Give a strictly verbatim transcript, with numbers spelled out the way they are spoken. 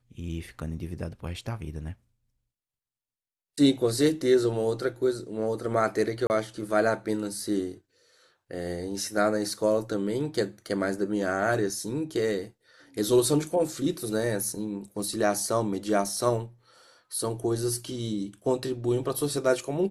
e ficando endividado pro resto da vida, né? Sim, com certeza. Uma outra coisa, uma outra matéria que eu acho que vale a pena ser é, ensinada na escola também, que é, que é mais da minha área, assim, que é resolução de conflitos, né? Assim, conciliação, mediação, são coisas que contribuem para a sociedade como um